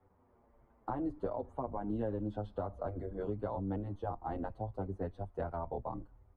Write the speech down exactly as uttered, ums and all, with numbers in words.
Eines der Opfer war niederländischer Staatsangehöriger und Manager einer Tochtergesellschaft der Rabobank.